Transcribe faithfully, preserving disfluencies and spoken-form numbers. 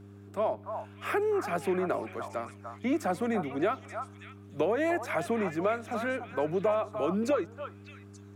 한 자손이 나올 것이다. 이 자손이 누구냐? 너의 자손이지만 사실 너보다 먼저